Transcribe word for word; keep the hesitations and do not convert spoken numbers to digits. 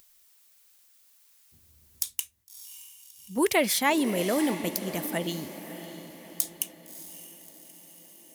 Butar shayi mai launin baƙi da fari.